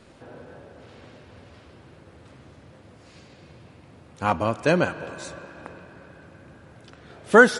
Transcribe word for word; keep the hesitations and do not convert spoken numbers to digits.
How about them apples? First